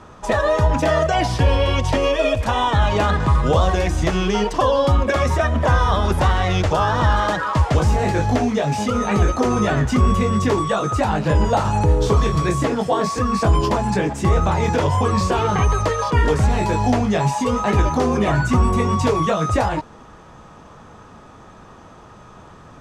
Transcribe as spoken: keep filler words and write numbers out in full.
悄悄地失去他呀，我的心里痛得像刀在刮。我亲爱的姑娘，心爱的姑娘，今天就要嫁人了，手里捧着鲜花，身上穿着洁白的婚纱。我亲爱的姑娘，心爱的姑娘，今天就要嫁人。